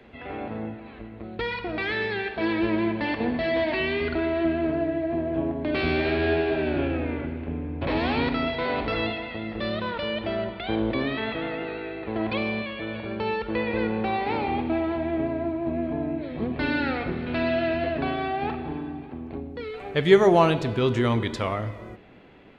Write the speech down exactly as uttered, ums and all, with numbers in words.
Have you ever wanted to build your own guitar?